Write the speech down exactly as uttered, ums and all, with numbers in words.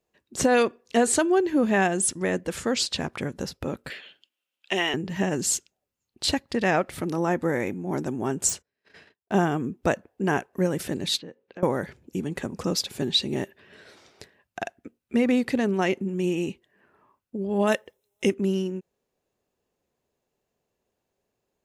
So as someone who has read the first chapter of this book and has checked it out from the library more than once, um, but not really finished it or even come close to finishing it, uh, maybe you could enlighten me what it means